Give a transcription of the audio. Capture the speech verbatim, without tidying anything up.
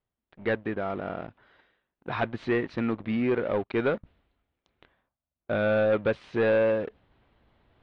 تجدد على لحد س- سنه كبير او كده. آه، بس آه،